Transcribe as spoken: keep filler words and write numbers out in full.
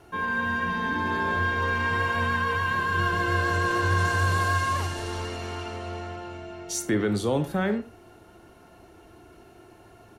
Steven Sondheim.